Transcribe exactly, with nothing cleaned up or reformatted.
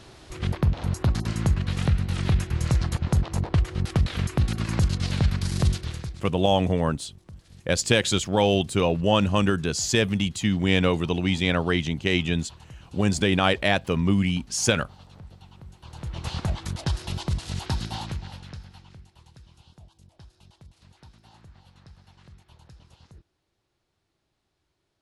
for the Longhorns as Texas rolled to a one hundred to seventy-two win over the Louisiana Raging Cajuns Wednesday night at the Moody Center.